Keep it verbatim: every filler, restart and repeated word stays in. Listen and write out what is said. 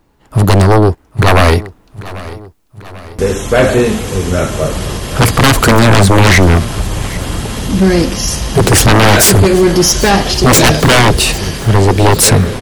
в Гонолулу, Гавайи. Отправка невозможна. Это сломается. Нас отправить, разобьется.